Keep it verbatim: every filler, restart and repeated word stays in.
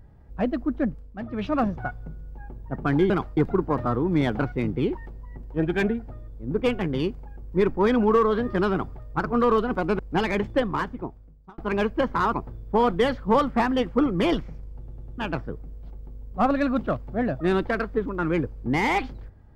అయితే కూర్చోండి, మంచి విషయం రాసిస్తా. చెప్పండి, ఎప్పుడు పోతారు? మీ అడ్రస్ ఏంటి? ఎందుకండి? ఎందుకేంటండి, మీరు పోయిన మూడో రోజున చిన్నదినం, పదకొండో రోజున పెద్ద, నెల గడిస్తే మాసికం, సంవత్సరం గడిస్తే Savaram, four days whole family full meals. Address లోపలికి వెళ్ళి కూర్చో. వెళ్ళు, నేను వచ్చి అడ్రస్ తీసుకుంటాను. వెళ్ళు. నెక్స్ట్